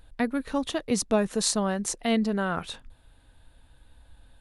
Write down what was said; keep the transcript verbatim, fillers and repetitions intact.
Agriculture is both a science and an art.